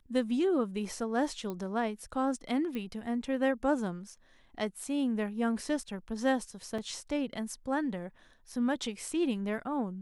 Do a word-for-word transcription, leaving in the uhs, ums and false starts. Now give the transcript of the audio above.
The view of these celestial delights caused envy to enter their bosoms, at seeing their young sister possessed of such state and splendor, so much exceeding their own.